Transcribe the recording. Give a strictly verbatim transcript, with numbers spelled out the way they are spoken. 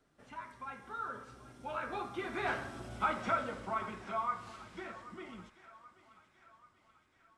Attacked by birds! Well, I won't give in! I tell you, Private Dog, this means...